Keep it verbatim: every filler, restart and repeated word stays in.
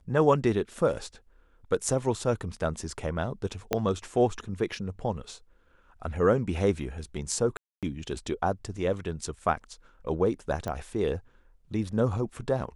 No one did at first, but several circumstances came out that have almost forced conviction upon us, and her own behaviour has been so confused as to add to the evidence of facts a weight that, I fear, leaves no hope for doubt.